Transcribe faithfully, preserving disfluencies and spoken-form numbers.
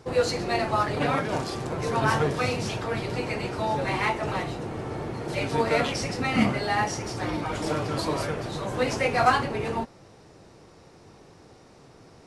We are six men about a year. You don't have to wait in secret. You think they call Manhattan Magic. They do every six men and the last six men. So please take advantage, but you don't.